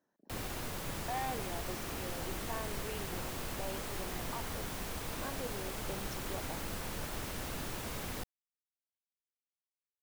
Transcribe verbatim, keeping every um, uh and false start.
Earlier this year, we found Greenwood staying in my office, and we moved in together.